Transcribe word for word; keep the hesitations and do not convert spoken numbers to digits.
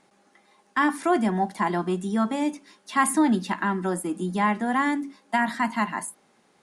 افراد مبتلا به دیابت کسانی که امراض دیگر دارند در خطر هستند.